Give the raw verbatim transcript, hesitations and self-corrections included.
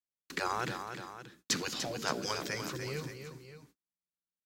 God to withhold that one thing from you?